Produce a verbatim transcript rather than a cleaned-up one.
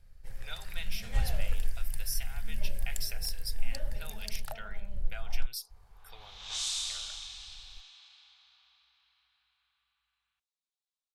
No mention was made of the savage excesses and pillage during Belgium's colonial era.